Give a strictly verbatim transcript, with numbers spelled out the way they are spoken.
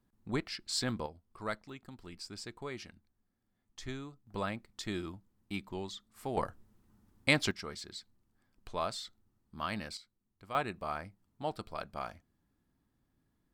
Which symbol correctly completes this equation? two blank two equals four. Answer choices: plus, minus, divided by, multiplied by.